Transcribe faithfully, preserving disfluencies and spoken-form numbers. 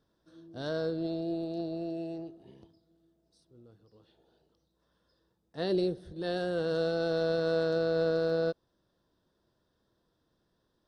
آمين. بسم الله الرحمن الرحيم. ألف لام